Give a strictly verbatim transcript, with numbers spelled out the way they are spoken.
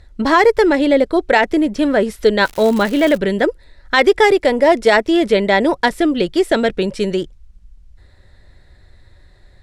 భారత మహిళలకు ప్రాతినిధ్యం వహిస్తున్న ఓ మహిళల బృందం అధికారికంగా జాతీయ జెండాను అసెంబ్లీకి సమర్పించింది.